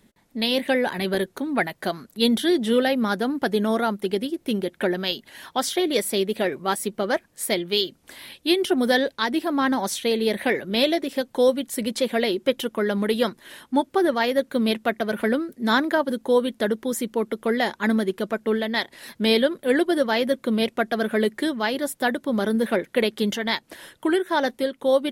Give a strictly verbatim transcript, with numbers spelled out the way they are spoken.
நேயர்கள் அனைவருக்கும் வணக்கம். இன்று ஜூலை மாதம் பதினோராம் தேதி திங்கட்கிழமை. ஆஸ்திரேலிய செய்திகள் வாசிப்பவர் செல்வி. இன்று முதல் அதிகமான ஆஸ்திரேலியர்கள் மேலதிக கோவிட் சிகிச்சைகளை பெற்றுக்கொள்ள முடியும். முப்பது வயதுக்கு மேற்பட்டவர்களும் நான்காவது கோவிட் தடுப்பூசி போட்டுக்கொள்ள அனுமதிக்கப்பட்டுள்ளனர். மேலும் எழுபது வயதுக்கு மேற்பட்டவர்களுக்கு வைரஸ் தடுப்பு மருந்துகள் கிடைக்கின்றன. குளிர்காலத்தில் கோவிட்